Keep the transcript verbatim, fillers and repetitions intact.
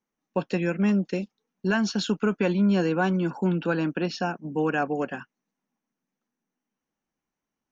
Posteriormente, lanza su propia línea de baño junto a la empresa Bora Bora.